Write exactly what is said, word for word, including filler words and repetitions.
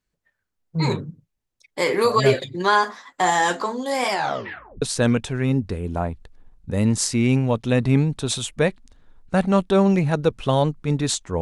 嗯，嗯，呃，如好，果有那 什么呃攻略啊，the cemetery in daylight, then seeing what led him to suspect that not only had the plant been destroyed,